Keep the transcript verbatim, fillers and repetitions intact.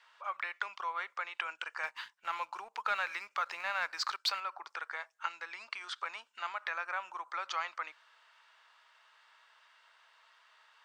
அப்டேட்டும் ப்ரொவைட் பண்ணிட்டு வந்துட்டுருக்கேன். நம்ம குரூப்புக்கான லிங்க் பார்த்தீங்கன்னா நான் டிஸ்கிரிப்ஷனில் கொடுத்துருக்கேன். அந்த லிங்க் யூஸ் பண்ணி நம்ம டெலகிராம் குரூப்பில் ஜாயின் பண்ணி